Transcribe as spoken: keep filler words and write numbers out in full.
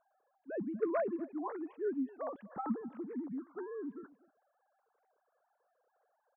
Maybe you can write it if you want to hear these thoughts and comments with any of your friends.